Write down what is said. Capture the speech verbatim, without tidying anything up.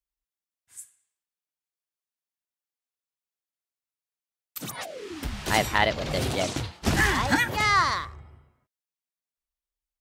I've had it with this shit.